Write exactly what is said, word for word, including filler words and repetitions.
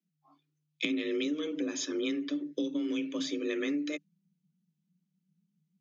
En el mismo emplazamiento hubo muy posiblemente